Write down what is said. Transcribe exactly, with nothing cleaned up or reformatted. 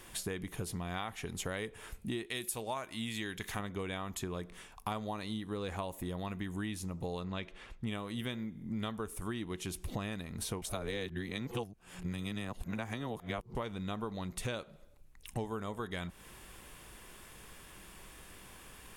day because of my actions, right? It's a lot easier to kind of go down to like, I want to eat really healthy. I want to be reasonable. And like, you know, even number three, which is planning. So by the number one tip over and over again